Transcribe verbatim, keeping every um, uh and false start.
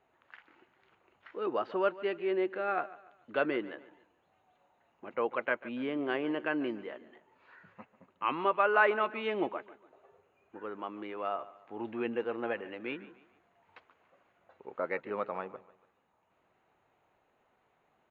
ඔය වසවර්තිය කියන එක ගමේ නේද? මට ඔකට පීයෙන් අයිනකන් නින්ද යන්නේ. අම්මා පල්ලා අයින්නවා පීයෙන් ඔකට. මොකද මම මේවා පුරුදු වෙන්න කරන වැඩ නෙමෙයිනේ. ඕක ගැටියම තමයි බං.